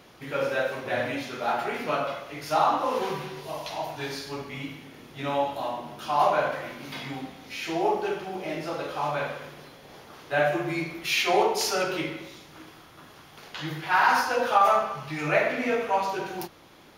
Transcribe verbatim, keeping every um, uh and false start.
because that would damage the battery. But example would, of this would be, you know, um, car battery. If you short the two ends of the car battery, that would be short circuit. You pass the current directly across the two